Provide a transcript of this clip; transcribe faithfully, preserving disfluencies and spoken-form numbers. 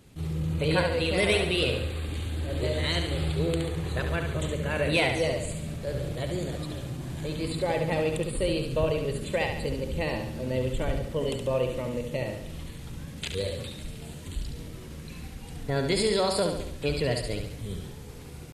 The, the living being. The man who suffered from the car accident. Yes. Yes. That, that is natural. He described how he could see his body was trapped in the car and they were trying to pull his body from the car. Yes. Now this is also interesting. Hmm.